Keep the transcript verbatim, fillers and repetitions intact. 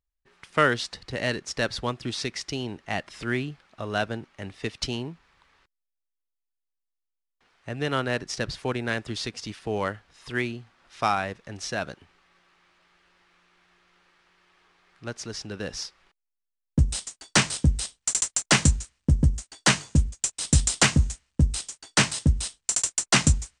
First, to edit steps one through sixteen at three, eleven, and fifteen. And then on edit steps forty-nine through sixty-four, three, five, and seven. Let's listen to this.